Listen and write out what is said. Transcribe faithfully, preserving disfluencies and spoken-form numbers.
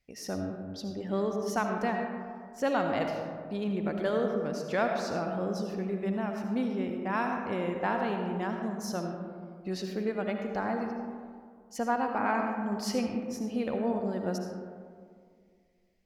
som, som vi havde sammen der. Selvom at vi egentlig var glade for vores jobs, og havde selvfølgelig venner og familie i hver, øh, hverdagen i nærheden, som jo selvfølgelig var rigtig dejligt, så var der bare nogle ting sådan helt overordnet i vores